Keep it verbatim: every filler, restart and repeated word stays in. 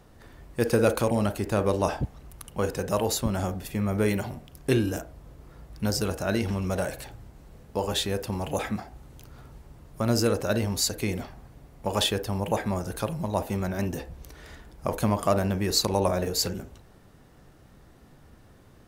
يتذكرون كتاب الله ويتدارسونه فيما بينهم إلا نزلت عليهم الملائكة وغشيتهم الرحمة ونزلت عليهم السكينة وغشيتهم الرحمة وذكرهم الله في من عنده، أو كما قال النبي صلى الله عليه وسلم.